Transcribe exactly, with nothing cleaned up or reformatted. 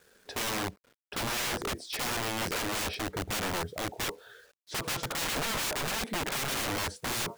to towards its Chinese and Russian competitors, unquote. So first, how do you comment on this? Now,